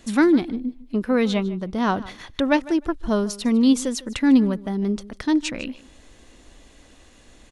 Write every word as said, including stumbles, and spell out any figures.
Vernon, encouraging the doubt, directly proposed her niece's returning with them into the country.